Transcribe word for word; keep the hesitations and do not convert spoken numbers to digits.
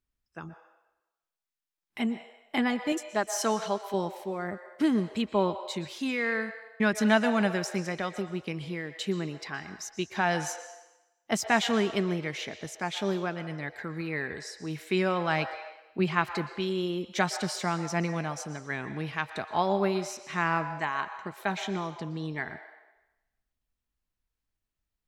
So, and and I think that's so helpful for people to hear. You know, it's another one of those things I don't think we can hear too many times, because especially in leadership, especially women in their careers, we feel like we have to be just as strong as anyone else in the room. We have to always have that professional demeanor.